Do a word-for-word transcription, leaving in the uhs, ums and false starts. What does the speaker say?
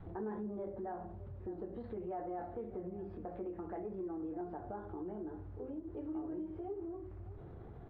À Marinette, là, je ne sais plus ce que j'y avais appris, j'étais venue ici parce que les Cancalaises, ils l'ont des dents, ça part quand même. Hein. Oui, et vous les ah, connaissez, oui. vous